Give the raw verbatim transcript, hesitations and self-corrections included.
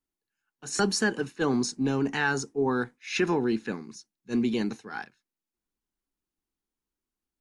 A subset of films known as or chivalry films then began to thrive.